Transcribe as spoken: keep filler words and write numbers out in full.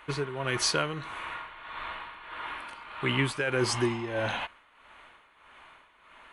Is it one eighty-seven? We use that as the uh,